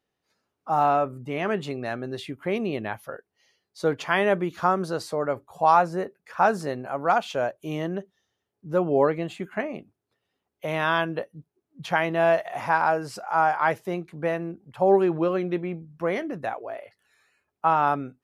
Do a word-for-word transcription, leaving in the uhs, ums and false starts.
of damaging them in this Ukrainian effort. So China becomes a sort of quasi cousin of Russia in the war against Ukraine. And China has, uh, I think, been totally willing to be branded that way. Um,